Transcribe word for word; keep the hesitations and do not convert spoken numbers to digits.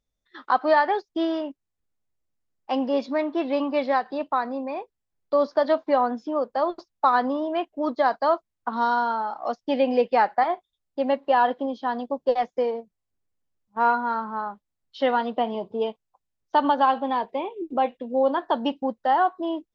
आपको याद है उसकी एंगेजमेंट की रिंग गिर जाती है पानी में, तो उसका जो फियांसी होता है उस पानी में कूद जाता है, हाँ उसकी रिंग लेके आता है कि मैं प्यार की निशानी को कैसे। हाँ हाँ हाँ, शेरवानी पहनी होती है। सब मजाक बनाते हैं बट वो ना तब भी कूदता है अपनी